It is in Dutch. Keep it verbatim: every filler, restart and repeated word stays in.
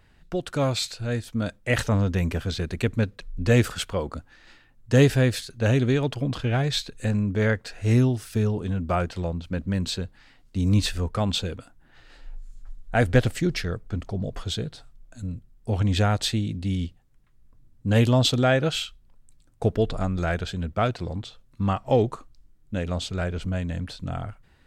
podcast heeft me echt aan het denken gezet. Ik heb met Dave gesproken. Dave heeft de hele wereld rondgereisd en werkt heel veel in het buitenland met mensen die niet zoveel kansen hebben. Hij heeft better future punt com opgezet. Een organisatie die Nederlandse leiders koppelt aan leiders in het buitenland, maar ook Nederlandse leiders meeneemt naar